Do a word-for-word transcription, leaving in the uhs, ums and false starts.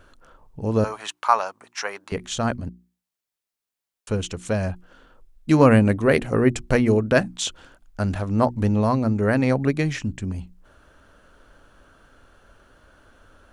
although his pallor betrayed the excitement. First affair. You are in a great hurry to pay your debts, and have not been long under any obligation to me.